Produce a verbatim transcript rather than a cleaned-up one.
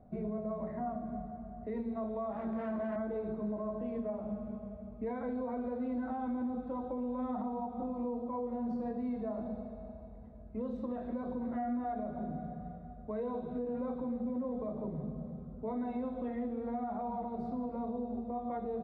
والأرحام إن الله كان عليكم رقيبا. يا أيها الذين آمنوا اتقوا الله وقولوا قولا سديدا يصلح لكم أعمالكم ويغفر لكم ذنوبكم ومن يطع الله ورسوله فقد